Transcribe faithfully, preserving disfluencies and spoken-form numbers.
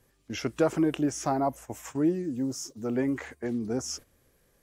You should definitely sign up for free. Use the link in this